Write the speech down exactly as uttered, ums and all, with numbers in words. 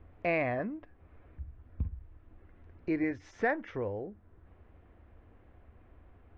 and it is central